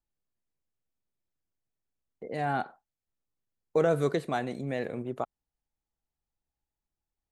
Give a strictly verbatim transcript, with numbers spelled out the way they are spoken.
Ja, oder wirklich mal eine E-Mail irgendwie